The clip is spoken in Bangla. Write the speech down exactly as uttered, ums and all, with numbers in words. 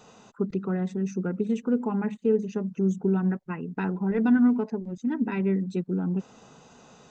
ক্ষতি করে আসলে সুগার, বিশেষ করে কমার্শিয়াল যেসব জুস গুলো আমরা পাই, বা ঘরে বানানোর কথা বলছি না, বাইরের যেগুলো আমরা